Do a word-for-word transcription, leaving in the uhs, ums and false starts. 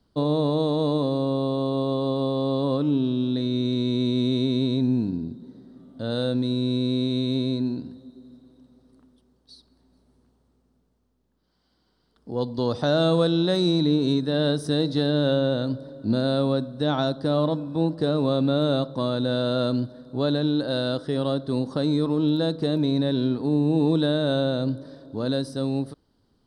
آمين. والضحى والليل إذا سجى ما ودعك ربك وما قلى وللآخرة خير لك من الأولى ولسوف